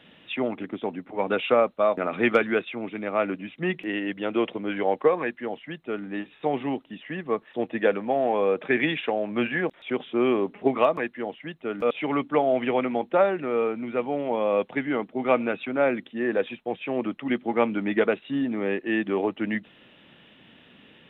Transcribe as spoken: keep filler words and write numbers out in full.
en quelque sorte du pouvoir d'achat par la réévaluation générale du SMIC et bien d'autres mesures encore. Et puis ensuite, les cent jours qui suivent sont également euh, très riches en mesures sur ce programme. Et puis ensuite, euh, sur le plan environnemental, euh, nous avons euh, prévu un programme national qui est la suspension de tous les programmes de méga-bassines et, et de retenue